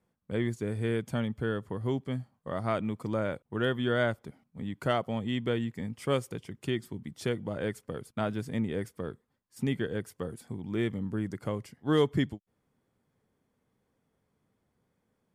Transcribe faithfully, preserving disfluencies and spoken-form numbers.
Maybe it's that head-turning pair for hooping or a hot new collab. Whatever you're after, when you cop on eBay, you can trust that your kicks will be checked by experts, not just any expert. Sneaker experts who live and breathe the culture. Real people.